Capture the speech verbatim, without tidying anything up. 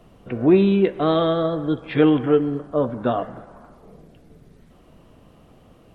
We are the children of God.